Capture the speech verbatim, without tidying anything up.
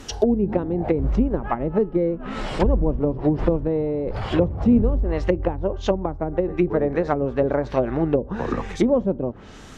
únicamente en China. Parece que, bueno, pues los gustos de los chinos en este caso son bastante diferentes a los del resto del mundo. ¿Y vosotros